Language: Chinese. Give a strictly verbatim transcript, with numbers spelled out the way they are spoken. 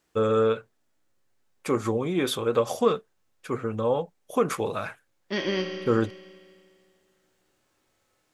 呃，就容易所谓的混，就是能混出来。嗯嗯。就是